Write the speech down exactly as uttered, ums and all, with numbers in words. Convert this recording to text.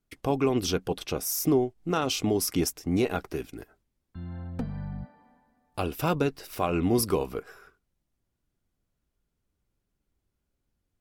Pogląd, że podczas snu nasz mózg jest nieaktywny. Alfabet fal mózgowych.